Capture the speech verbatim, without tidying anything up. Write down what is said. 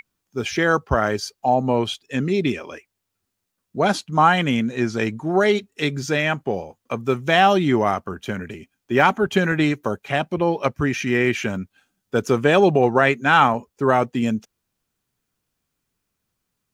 the share price almost immediately. West Mining is a great example of the value opportunity, the opportunity for capital appreciation that's available right now throughout the entire